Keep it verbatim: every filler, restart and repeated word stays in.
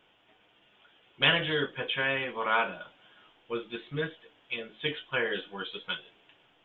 Manager Petr Vorada was dismissed and six players were suspended.